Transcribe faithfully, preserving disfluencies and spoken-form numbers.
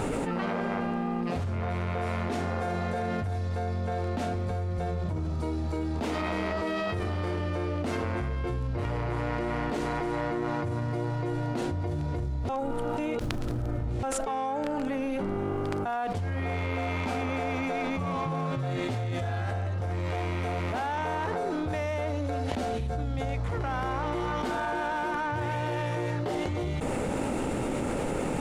Was only a dream. That made me cry.